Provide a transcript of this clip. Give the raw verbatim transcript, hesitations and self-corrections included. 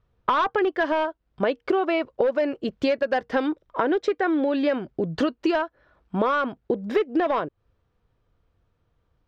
आपणिकः microwave oven इत्येतदर्थम् अनुचितं मूल्यम् उद्धृत्य माम् उद्विग्नवान्।